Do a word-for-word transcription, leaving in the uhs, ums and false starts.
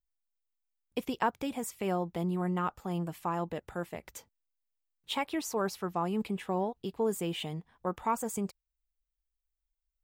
If the update has failed, then you are not playing the file bit perfect. Check your source for volume control, equalization, or processing